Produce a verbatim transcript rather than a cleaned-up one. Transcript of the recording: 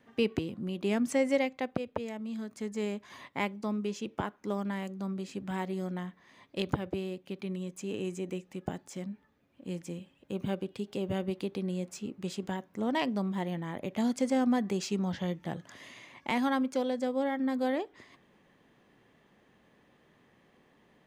পেঁপে, মিডিয়াম সাইজের একটা পেঁপে আমি হচ্ছে যে একদম বেশি পাতলাও না একদম বেশি ভারীও না এভাবে কেটে নিয়েছি। এই যে দেখতে পাচ্ছেন, এই যে এভাবে ঠিক এভাবে কেটে নিয়েছি, বেশি পাতলাও না একদম ভারীও না। আর এটা হচ্ছে যে আমার দেশি মশারির ডাল। এখন আমি চলে যাব রান্নাঘরে।